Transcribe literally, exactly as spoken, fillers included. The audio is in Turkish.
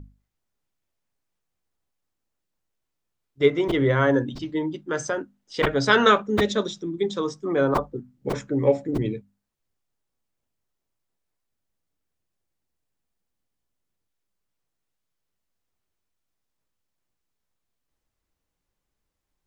Dediğin gibi ya, aynen. İki gün gitmezsen şey yapıyorsun. Sen ne yaptın? Ne çalıştın? Bugün çalıştın mı ya da ne yaptın? Boş gün mü? Off gün müydü?